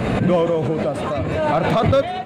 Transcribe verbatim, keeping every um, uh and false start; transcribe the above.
गौरव होत असतात। अर्थातच